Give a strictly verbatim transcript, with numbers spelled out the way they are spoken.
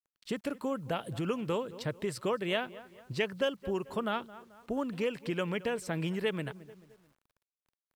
ᱪᱤᱛᱨᱚᱠᱩᱴ ᱫᱟᱜ ᱡᱩᱞᱩᱝ ᱫᱚ ᱪᱷᱚᱛᱛᱤᱥᱜᱚᱲ ᱨᱮᱭᱟᱜ ᱡᱚᱜᱽᱫᱚᱞᱯᱩᱨ ᱠᱷᱚᱱᱟᱜ ᱯᱩᱱ ᱜᱮᱞ ᱠᱤᱞᱳᱢᱤᱴᱟᱨ ᱥᱟᱸᱜᱤᱧ ᱨᱮ ᱢᱮᱱᱟᱜᱼᱟ ᱾